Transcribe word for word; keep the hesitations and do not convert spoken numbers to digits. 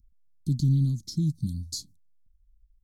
Beginning of treatment.